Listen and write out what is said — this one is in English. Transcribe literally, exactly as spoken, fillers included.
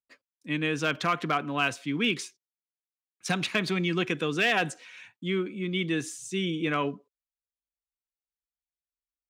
And as I've talked about in the last few weeks, sometimes when you look at those ads, you you need to see, you know,